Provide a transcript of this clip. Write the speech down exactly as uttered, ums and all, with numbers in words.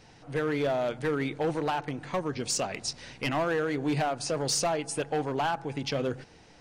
very, uh, very overlapping coverage of sites. In our area, we have several sites that overlap with each other.